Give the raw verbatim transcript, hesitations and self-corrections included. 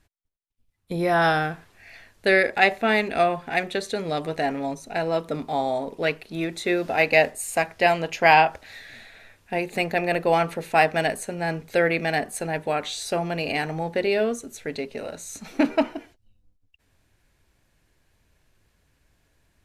Yeah. They're, I find, oh, I'm just in love with animals. I love them all. Like YouTube, I get sucked down the trap. I think I'm going to go on for five minutes and then thirty minutes, and I've watched so many animal videos. It's ridiculous.